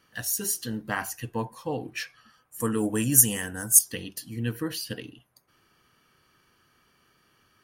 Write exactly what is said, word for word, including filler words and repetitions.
assistant basketball coach for Louisiana State University.